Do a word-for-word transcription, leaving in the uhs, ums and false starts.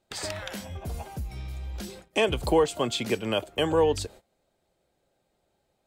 And of course, once you get enough emeralds